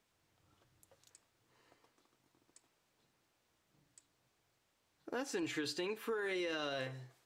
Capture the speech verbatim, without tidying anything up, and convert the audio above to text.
That's interesting for a uh,